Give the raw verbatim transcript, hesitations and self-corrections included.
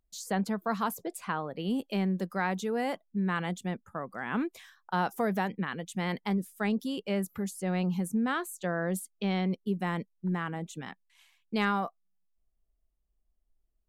Center for Hospitality in the graduate management program uh, for event management. And Frankie is pursuing his master's in event management. Now,